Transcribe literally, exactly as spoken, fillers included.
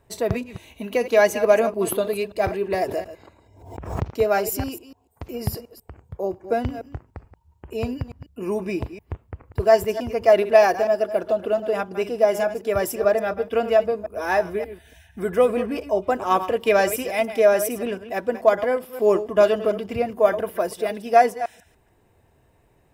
अभी इनके केवाईसी के बारे में पूछता हूँ तो ये क्या रिप्लाई आता है, KYC is open in Ruby. तो गाइस देखिए इनका क्या रिप्लाई आता है। मैं अगर करता हूँ तुरंत तो यहाँ पे देखिए गाइस यहाँ पे केवाईसी के बारे में यहाँ पे तुरंत यहाँ पे withdraw will be open after KYC and KYC will happen quarter four two thousand twenty three and quarter first, यानी कि गाइस